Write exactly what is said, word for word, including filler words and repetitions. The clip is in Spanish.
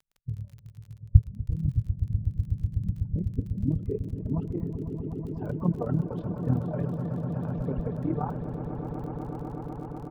Tenemos que, tenemos que saber controlar nuestras emociones, saber tener perspectiva.